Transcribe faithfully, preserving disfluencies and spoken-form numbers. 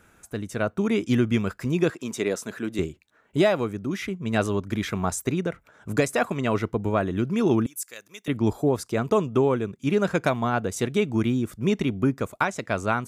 о литературе и любимых книгах интересных людей. Я его ведущий, меня зовут Гриша Мастридер. В гостях у меня уже побывали Людмила Улицкая, Дмитрий Глуховский, Антон Долин, Ирина Хакамада, Сергей Гуриев, Дмитрий Быков, Ася Казанцева,